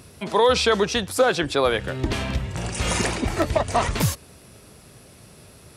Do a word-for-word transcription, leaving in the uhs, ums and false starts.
Проще обучить пса, чем человека.